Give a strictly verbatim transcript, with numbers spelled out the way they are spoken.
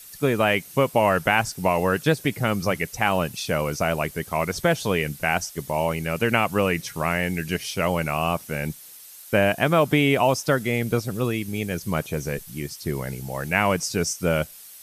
basically like football or basketball, where it just becomes like a talent show, as I like to call it, especially in basketball. You know, they're not really trying, they're just showing off. And the M L B All-Star Game doesn't really mean as much as it used to anymore. Now it's just the